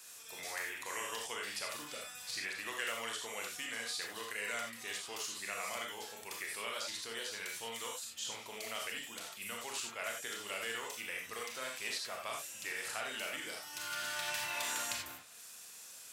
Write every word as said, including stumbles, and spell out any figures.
como el color rojo de dicha fruta. Si les digo que el amor es como el cine, seguro creerán que es por su final amargo o porque todas las historias en el fondo son como una película, y no por su carácter duradero y la impronta que es capaz de dejar en la vida.